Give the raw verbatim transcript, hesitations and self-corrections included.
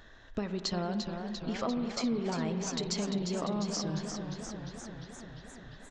By return, you've only two lines to tell me your answer.